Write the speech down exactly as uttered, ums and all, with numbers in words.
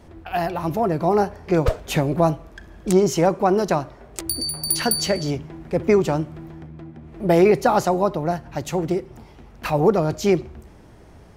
誒南方嚟講咧，叫做長棍。現時嘅棍咧就係七尺二嘅標準，尾嘅揸手嗰度咧係粗啲，頭嗰度就尖。